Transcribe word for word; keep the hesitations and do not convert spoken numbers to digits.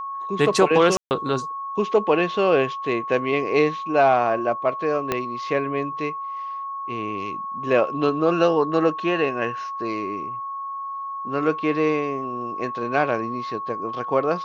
De Justo hecho, por por eso, eso los... justo por eso, este, también es la, la parte donde inicialmente eh, le- no, no lo, no lo quieren, este, no lo quieren entrenar al inicio. ¿Te recuerdas?